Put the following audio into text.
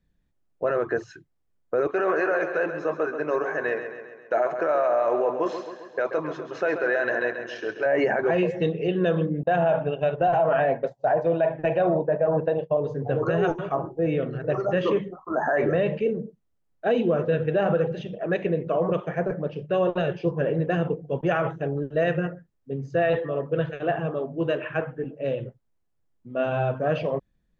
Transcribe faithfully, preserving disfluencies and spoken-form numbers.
وانا بكسل. فلو كده ايه رايك طيب نظبط الدنيا ونروح هناك؟ ده على فكره هو بص، يعتبر مس- مسيطر يعني هناك، مش هتلاقي اي حاجه عايز خالص. تنقلنا من دهب للغردقه معاك، بس عايز اقول لك ده جو، ده جو تاني خالص. انت في هو جو دهب برضه، حرفيا بس هو نفسه هتكتشف كل حاجه. اماكن. ايوه، ده في دهب هتكتشف اماكن انت عمرك في حياتك ما شفتها ولا هتشوفها، لان دهب الطبيعه الخلابه من ساعه ما ربنا خلقها موجوده لحد الان، ما فيهاش